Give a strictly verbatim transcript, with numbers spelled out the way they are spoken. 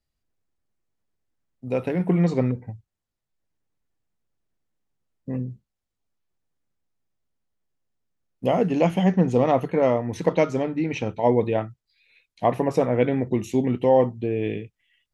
ده تقريبا كل الناس غنتها. مم. لا عادي، لا في حاجات من زمان على فكرة، الموسيقى بتاعت زمان دي مش هتتعوض يعني. عارفة مثلا أغاني أم كلثوم اللي تقعد